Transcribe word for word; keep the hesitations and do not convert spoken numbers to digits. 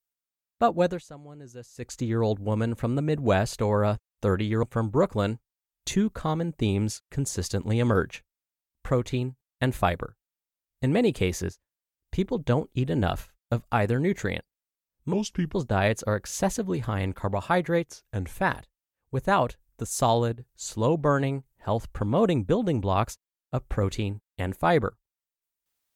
But whether someone is a sixty-year-old woman from the Midwest or a thirty-year-old from Brooklyn, two common themes consistently emerge: protein and fiber. In many cases, people don't eat enough of either nutrient. Most people's diets are excessively high in carbohydrates and fat, without the solid, slow-burning, health-promoting building blocks of protein and fiber.